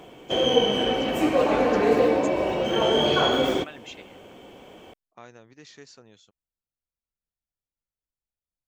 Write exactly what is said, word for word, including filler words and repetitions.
Bir şey. Aynen, bir de şey sanıyorsun.